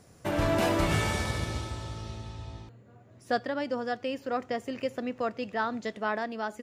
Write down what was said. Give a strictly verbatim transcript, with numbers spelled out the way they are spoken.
सत्रह मई दो हजार तेईस सुरौठ तहसील के समीपवर्ती ग्राम जटवाड़ा निवासी